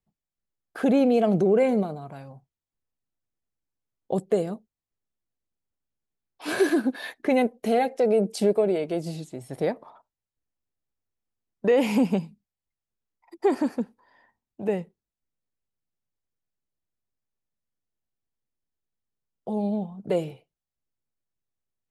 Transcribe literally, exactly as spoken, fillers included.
그림이랑 노래만 알아요. 어때요? 그냥 대략적인 줄거리 얘기해 주실 수 있으세요? 네. 네. 어, 네.